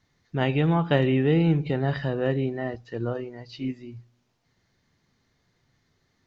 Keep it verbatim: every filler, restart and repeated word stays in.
مگه ما غریبه‌ایم که نه خبری، نه اطلاعی، نه چیزی؟